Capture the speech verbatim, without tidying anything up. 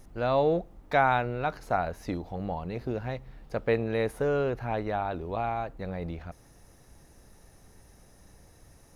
แล้วการรักษาสิวของหมอนี่คือให้จะเป็นเลเซอร์ทายาหรือว่ายังไงดีครับ